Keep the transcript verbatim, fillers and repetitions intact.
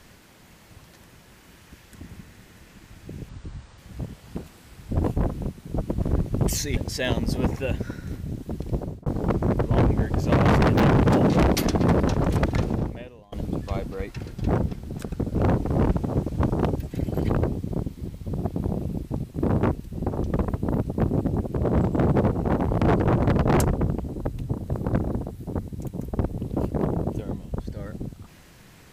Let's see what sounds with the longer exhaust and the metal on it to vibrate.